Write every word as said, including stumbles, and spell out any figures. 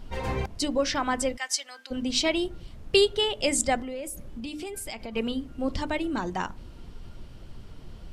যুব সমাজের কাছে নতুন দিশারি পিকেএসডব্লিউএস ডিফেন্স একাডেমি, মোথাবাড়ি, মালদা।